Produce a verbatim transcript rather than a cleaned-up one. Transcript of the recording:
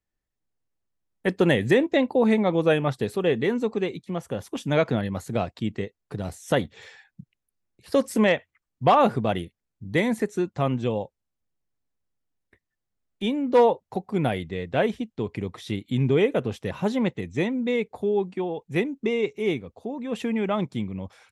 えっとね、前編後編がございまして、それ連続でいきますから少し長くなりますが、聞いてください。一つ目、バーフバリ、伝説誕生。インド国内で大ヒットを記録し、インド映画として初めて全米興行、全米映画興行収入ランキングの